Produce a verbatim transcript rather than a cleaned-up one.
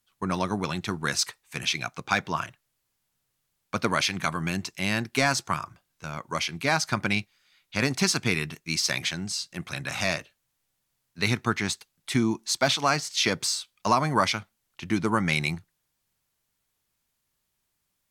were no longer willing to risk finishing up the pipeline. But the Russian government and Gazprom, the Russian gas company, had anticipated these sanctions and planned ahead. They had purchased two specialized ships, allowing Russia to do the remaining.